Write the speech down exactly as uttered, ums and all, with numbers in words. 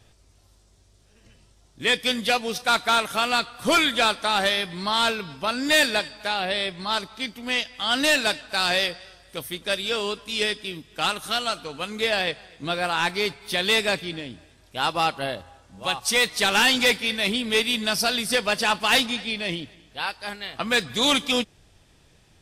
लेकिन जब उसका कारखाना खुल जाता है, माल बनने लगता है, मार्केट में आने लगता है, तो फिक्र ये होती है कि कारखाना तो बन गया है, मगर आगे चलेगा कि नहीं। क्या बात है, बच्चे चलाएंगे कि नहीं, मेरी नस्ल इसे बचा पाएगी कि नहीं। क्या कहने, हमें दूर क्यों